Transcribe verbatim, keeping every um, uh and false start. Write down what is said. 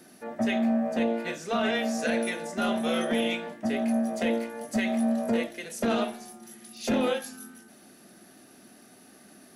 Tick, tick, his life seconds numbering. Tick, tick, tick, tick, it stopped short.